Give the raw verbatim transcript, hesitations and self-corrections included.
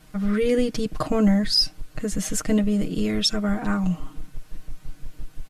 really deep corners, because this is going to be the ears of our owl.